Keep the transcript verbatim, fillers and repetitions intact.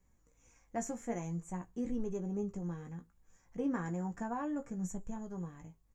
La sofferenza, irrimediabilmente umana, rimane un cavallo che non sappiamo domare,